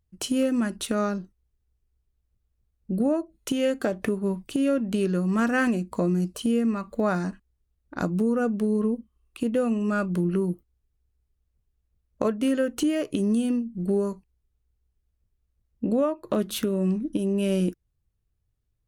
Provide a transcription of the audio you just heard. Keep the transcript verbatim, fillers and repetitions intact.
tye macol. Gwok tye ka tuko ki odilo ma rangi kome tye makwar, aburaburu ki dong ma bulu. Odilo tye inyim gwok. Gwok ocung ingeye